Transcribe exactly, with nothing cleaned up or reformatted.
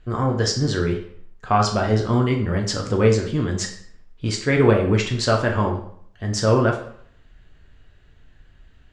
In all this misery, caused by his own ignorance of the ways of humans, he straightway wished himself at home, and so left